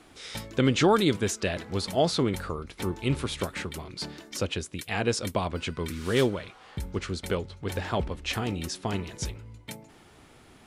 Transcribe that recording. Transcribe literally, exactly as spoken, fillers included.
The majority of this debt was also incurred through infrastructure loans, such as the Addis Ababa-Djibouti Railway, which was built with the help of Chinese financing.